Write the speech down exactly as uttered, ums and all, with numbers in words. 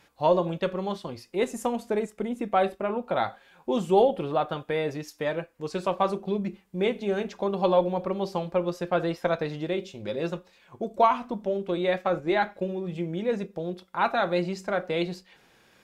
rola muitas promoções. Esses são os três principais para lucrar. Os outros, Latam Pass e Esfera, você só faz o clube mediante quando rolar alguma promoção para você fazer a estratégia direitinho, beleza? O quarto ponto aí é fazer acúmulo de milhas e pontos através de estratégias